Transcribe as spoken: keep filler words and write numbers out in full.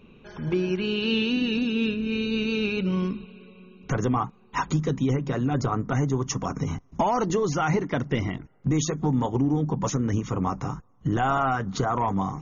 तर्जुमा, हकीकत यह है कि अल्लाह जानता है जो वो छुपाते हैं और जो जाहिर करते हैं। बेशक वो मगरूरों को पसंद नहीं फरमाता। ला जरमा